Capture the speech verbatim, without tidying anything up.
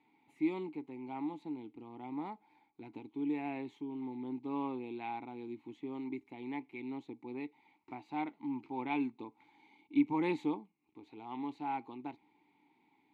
que tengamos en el programa. La tertulia es un momento de la radiodifusión vizcaína que no se puede pasar por alto. Y por eso, pues se la vamos a contar.